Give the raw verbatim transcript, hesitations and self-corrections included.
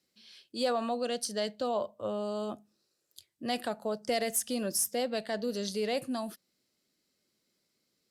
I evo mogu reći da je to uh, nekako teret skinut s tebe kad uđeš direktno u